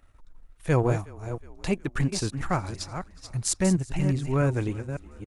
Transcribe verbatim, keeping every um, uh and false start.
Farewell, I'll take the prince's prize and spend the pennies worthily.